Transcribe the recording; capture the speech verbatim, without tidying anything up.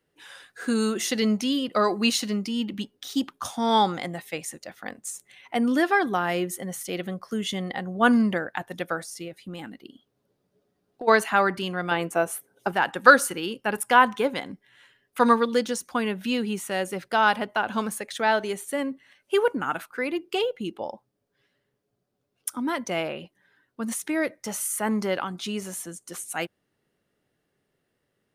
who should indeed, or we should indeed be, keep calm in the face of difference and live our lives in a state of inclusion and wonder at the diversity of humanity. Or as Howard Dean reminds us of that diversity, that it's God-given. From a religious point of view, he says, if God had thought homosexuality a sin, he would not have created gay people. On that day, when the Spirit descended on Jesus' disciples,